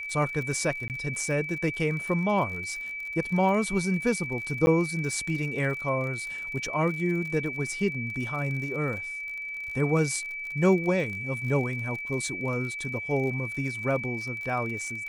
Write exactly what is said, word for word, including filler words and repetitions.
Sarka the Second had said that they came from Mars, yet Mars was invisible to those in the speeding air cars, which argued that it was hidden behind the Earth. There was no way of knowing how close it was to the home of these rebels of Dalius'